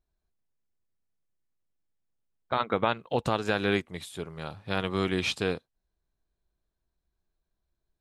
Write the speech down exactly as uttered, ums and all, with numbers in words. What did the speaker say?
Kanka ben o tarz yerlere gitmek istiyorum ya. Yani böyle işte